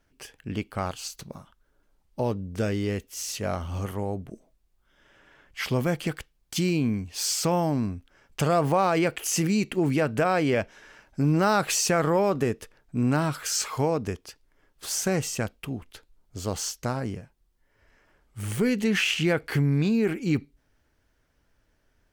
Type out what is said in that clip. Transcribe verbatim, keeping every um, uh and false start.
лікарства оддається гробу. Чоловік, як тінь, сон, трава, як цвіт ув'ядає, нахся родить, нах сходить, всеся тут зостає. Видиш, як мір і